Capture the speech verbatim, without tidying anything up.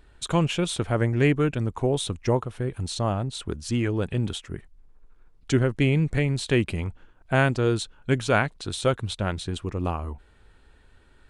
is conscious of having laboured in the course of geography and science with zeal and industry, to have been painstaking and as exact as circumstances would allow.